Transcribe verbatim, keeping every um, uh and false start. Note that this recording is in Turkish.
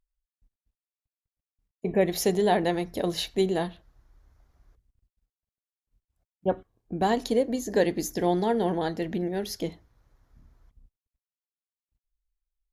E, garipsediler demek ki alışık değiller. Ya belki de biz garibizdir, onlar normaldir, bilmiyoruz ki.